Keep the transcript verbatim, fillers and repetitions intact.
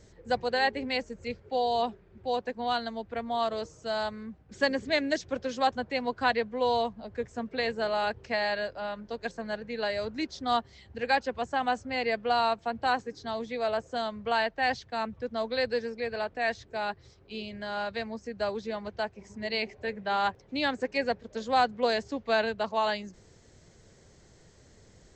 za po devetih mesecih po, po tekmovalnem premoru sem, se ne smem nič pritoževati na temu, kar je bilo, kako sem plezala, ker um, to, kar sem naredila, je odlično. Drugače pa sama smer je bila fantastična, uživala sem, bila je težka, tudi na ogledu je že izgledala težka in uh, vemo vsi, da uživam v takih smereh, tako da nimam se kje za pritoževati, bilo je super, da hvala in